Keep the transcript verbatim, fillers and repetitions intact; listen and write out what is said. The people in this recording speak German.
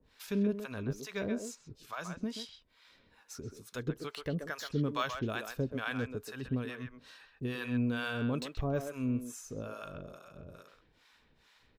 findet, wenn er lustiger ist. Ich weiß es nicht. Es, da gibt es wirklich ganz, ganz schlimme Beispiele. Eins fällt mir ein, das erzähle ich mal eben. In äh, Monty Pythons äh,